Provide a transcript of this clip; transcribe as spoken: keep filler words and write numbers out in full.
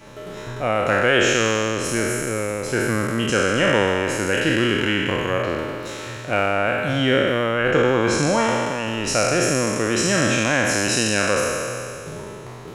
А тогда еще следственного комитета не было, следаки были при прокуратуре. И это было весной, и, соответственно, по весне начинается весенний обострение.